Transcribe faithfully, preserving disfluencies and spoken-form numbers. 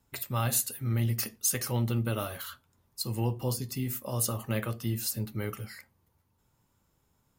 Meist im Millisekundenbereich; sowohl positiv als auch negativ sind möglich.